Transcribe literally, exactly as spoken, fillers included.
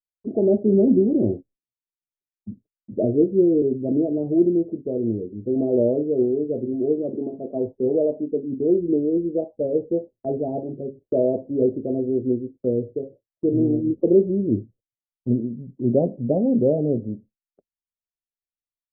Os comércios não duram. Às vezes, na, minha, na rua do meu escritório mesmo, tem uma loja hoje, abri, hoje eu abri uma Cacau Show, ela fica de dois meses, já fecha, aí já abre um pet shop, aí fica mais dois meses fecha, porque não, hum. não sobrevive. E, e dá, dá uma dó, né? De